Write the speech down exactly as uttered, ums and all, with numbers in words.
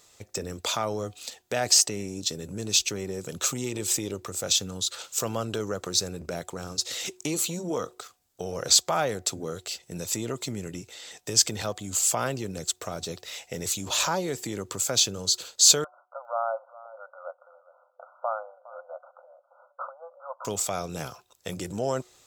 and empower backstage and administrative and creative theater professionals from underrepresented backgrounds. If you work or aspire to work in the theater community, this can help you find your next project. And if you hire theater professionals, search the Rise Theater Directory to find your next team. Create your profile now and get more